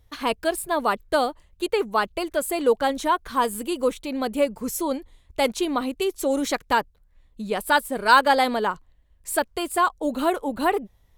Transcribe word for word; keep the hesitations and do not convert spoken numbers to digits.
हॅकर्सना वाटतं की ते वाटेल तसे लोकांच्या खाजगी गोष्टींमध्ये घुसून त्यांची माहिती चोरू शकतात. याचाच राग आलाय मला. सत्तेचा उघड उघड